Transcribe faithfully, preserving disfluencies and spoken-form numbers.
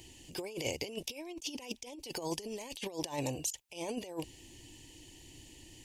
graded and guaranteed identical to natural diamonds, and they're